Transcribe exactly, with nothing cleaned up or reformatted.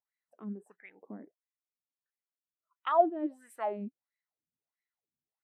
on the Supreme Court. All of that is to say,